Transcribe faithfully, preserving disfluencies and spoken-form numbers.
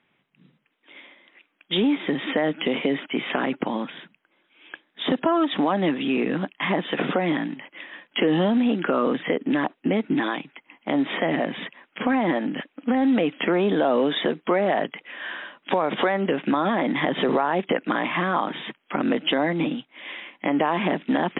Jesus said to his disciples, "Suppose one of you has a friend to whom he goes at midnight and says, 'Friend, lend me three loaves of bread, for a friend of mine has arrived at my house from a journey, and I have nothing